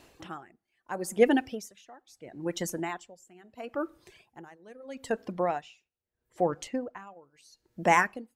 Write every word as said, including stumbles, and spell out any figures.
time. I was given a piece of shark skin, which is a natural sandpaper, and I literally took the brush for two hours back and